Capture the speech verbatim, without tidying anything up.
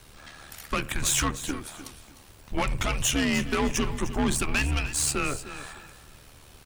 but constructive. One country, Belgium, proposed amendments uh,